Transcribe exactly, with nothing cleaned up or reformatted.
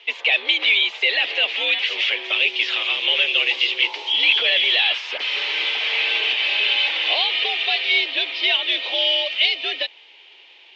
Jusqu'à minuit, c'est l'after-foot. Je vous fais le pari qu'il sera rarement même dans les dix-huit. Nicolas Villas. En compagnie de Pierre Ducrot et de...